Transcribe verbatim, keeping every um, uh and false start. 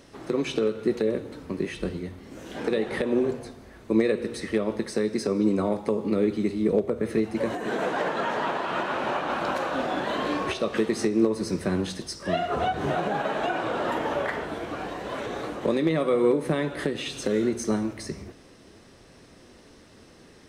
Darum steht ihr dort und ich stehe hier. Ihr habt keinen Mut. Und mir hat der Psychiater gesagt, ich soll meine NATO-Neugier hier oben befriedigen. Statt wieder sinnlos aus dem Fenster zu kommen. Als ich mich aufhängen wollte, war die Zeile zu lang.